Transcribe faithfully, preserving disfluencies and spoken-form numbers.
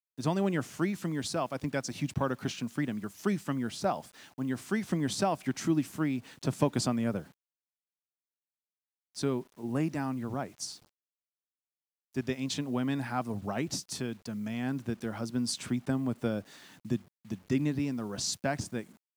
It's only when you're free from yourself. I think that's a huge part of Christian freedom. You're free from yourself. When you're free from yourself, you're truly free to focus on the other. So lay down your rights. Did the ancient women have the right to demand that their husbands treat them with the, the, the dignity and the respect that